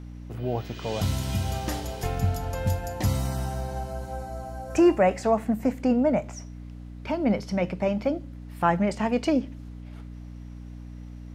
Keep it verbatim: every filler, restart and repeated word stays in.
watercolour. Tea breaks are often fifteen minutes. ten minutes to make a painting, five minutes to have your tea.